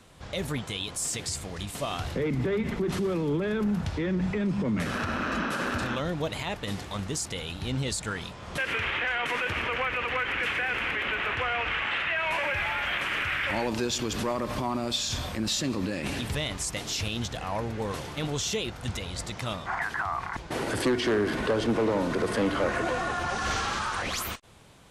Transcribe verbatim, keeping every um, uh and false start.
Every day at six forty-five. A date which will live in infamy. To learn what happened on this day in history. This is terrible. This is one of the worst catastrophes in the world. All of this was brought upon us in a single day. Events that changed our world and will shape the days to come. The future doesn't belong to the faint-hearted.